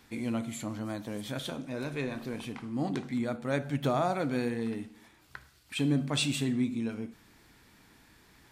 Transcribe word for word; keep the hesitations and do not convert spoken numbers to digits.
Il y en a qui ne sont jamais intéressés à ça, mais elle avait intéressé tout le monde. Et puis après, plus tard, ben, je ne sais même pas si c'est lui qui l'avait